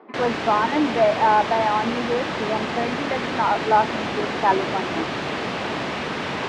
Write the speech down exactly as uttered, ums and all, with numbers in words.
He was born in Bay- uh, Bayonne, New Jersey, and currently lives in Los Angeles, California.